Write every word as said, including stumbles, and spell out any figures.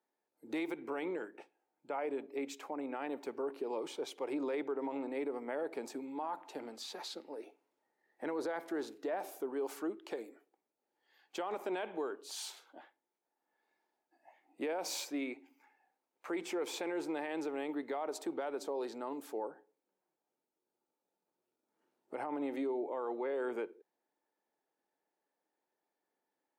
David Brainerd died at age twenty-nine of tuberculosis, but he labored among the Native Americans who mocked him incessantly. And it was after his death the real fruit came. Jonathan Edwards, yes, the preacher of sinners in the hands of an angry God. It's too bad that's all he's known for. But how many of you are aware that